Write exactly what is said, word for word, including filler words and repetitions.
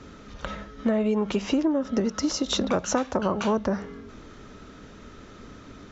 новинки фильмов две тысячи двадцатого года